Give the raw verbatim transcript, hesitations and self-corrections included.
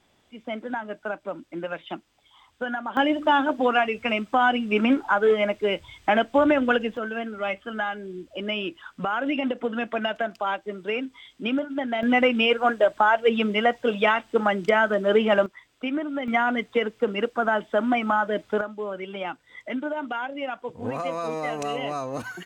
சென்று நாங்க திறப்போம் இந்த வருஷம். ஸோ நான் மகளிருக்காக போராடி இருக்கேன், எம்பவரிங் விமென். அது எனக்கு நான் எப்பவுமே உங்களுக்கு சொல்லுவேன், நான் என்னை பாரதி கண்ட புதுமை பண்ணாதான் பார்க்கின்றேன். நிமிர்ந்த நன்னடை நேர்கொண்ட பார்வையும் நிலத்தில் யாருக்கும் அஞ்சாத நெறிகளும் திமிர்ந்த ஞான செருக்கும் இருப்பதால் செம்மை மாதர் திரும்புவதில்லையா என்றுதான் பாரதியார் அப்ப கூறிட்டே